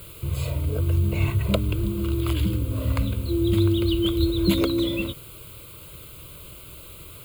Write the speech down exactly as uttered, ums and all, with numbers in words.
Look at that. Look at